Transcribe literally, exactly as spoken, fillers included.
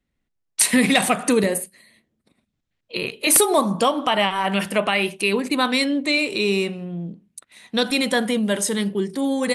Y las facturas. Eh, es un montón para nuestro país, que últimamente eh, no tiene tanta inversión en cultura.